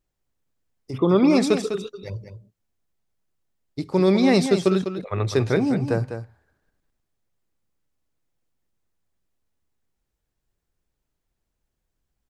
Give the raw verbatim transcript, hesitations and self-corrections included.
Economia e sociologia. Economia e sociologia, ma non c'entra niente.